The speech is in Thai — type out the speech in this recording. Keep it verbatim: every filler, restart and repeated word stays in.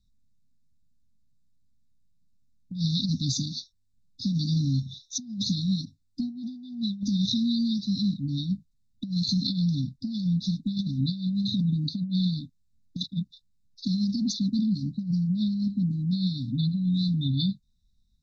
หนีออกไปซะแค่นั้นเลยส่วนเขาอ่ะก็ไม่ได้นิ่งนอนใจแค่ว่าไล่เขาออกนะตัวเขาเองอ่ะก็ยังคิดไปถึงหน้าว่าคนดูข้างหน้าเขาก็ใช้ปัญหาคนดูหน้าว่าคนดูหน้ามีห้องว่างไหม